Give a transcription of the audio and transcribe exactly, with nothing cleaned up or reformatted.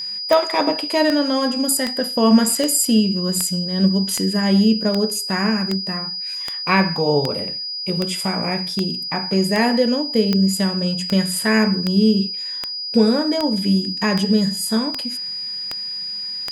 Então acaba que, querendo ou não, é de uma certa forma acessível, assim, né? Não vou precisar ir para outro estado e tal. Agora, eu vou te falar que, apesar de eu não ter inicialmente pensado em ir, quando eu vi a dimensão que